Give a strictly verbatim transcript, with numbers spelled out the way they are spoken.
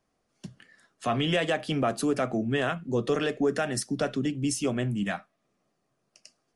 Familia jakin batzuetako umeak gotorlekuetan ezkutaturik bizi omen dira.